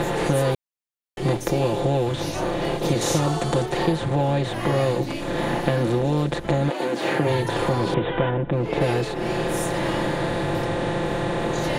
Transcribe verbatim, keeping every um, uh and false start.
the before host, he sobbed, but his voice broke, and the words came as shrieks from his panting chest.